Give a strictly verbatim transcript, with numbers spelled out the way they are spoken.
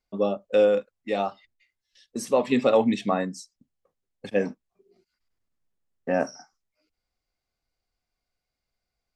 Aber äh, ja, es war auf jeden Fall auch nicht meins. Äh, ja.